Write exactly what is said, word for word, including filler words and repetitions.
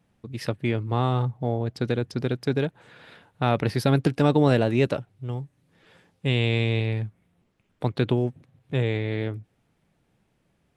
o quizás vives más, o etcétera, etcétera, etcétera, a precisamente el tema como de la dieta, ¿no? Eh, Ponte tú, eh,